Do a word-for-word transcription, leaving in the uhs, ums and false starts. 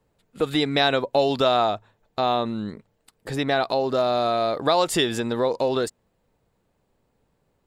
of the amount of older, um, because the amount of older relatives and the ro- older